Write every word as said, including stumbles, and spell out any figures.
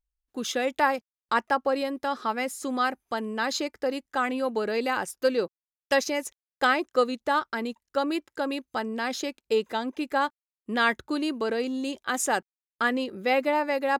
कुशळटाय आतां पर्यंत हांवें सुमार पन्नाशेक तरी काणयो बरयल्या आसतल्यो तशेंच कांय कविता आनी कमीत कमी पन्नाशेक एकांकिका, नाटकुली बरयल्लीं आसात आनी वेगळ्या वेगळ्या